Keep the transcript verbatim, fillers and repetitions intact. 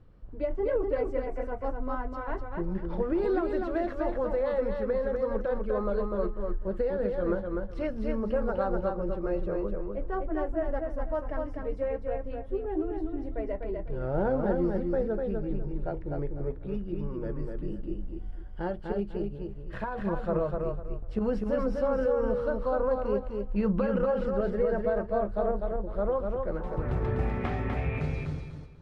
بیا ته نه وځي چې کثافات ما چا خو ویلم چې مې خپل خو ته یې چې مې نه موټر کې ومغه خو ته یې شمه چې چې مکه مقام ته کوم چې مې چاوي اته په نظر د کثافات کم کې به جوړ پرتی څومره نور ستونزې پیدا کیږي ها مریضي پیدا کیږي خلک مې کوم کیږي مریض کیږي هر شي کې خاف خراب چې وسته مثال خلک کار وکړي یو بل راشد ودرې لپاره کار خراب خراب کنه